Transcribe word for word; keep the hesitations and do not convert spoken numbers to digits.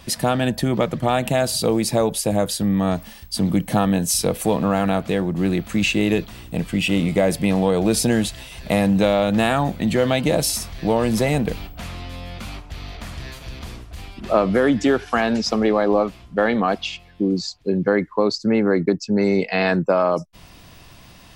He's commented too about the podcast. It always helps to have some uh, some good comments uh, floating around out there. Would really appreciate it and appreciate you guys being loyal listeners. And uh, now, enjoy my guest, Lauren Zander. A very dear friend, somebody who I love very much, who's been very close to me, very good to me. And uh,